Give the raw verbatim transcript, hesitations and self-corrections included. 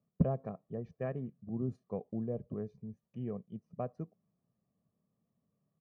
Praka jaisteari buruzko ulertu ez nizkion hitz batzuk